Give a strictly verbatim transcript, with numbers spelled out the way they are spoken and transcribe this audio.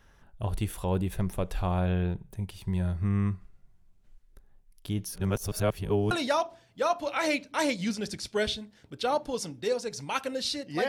Auch die Frau, die femme fatale, denke ich mir, hm, geht's in was auf y'all, y'all put, I hate, I hate using this expression, but y'all pull some Deus Ex Machina shit. Yeah.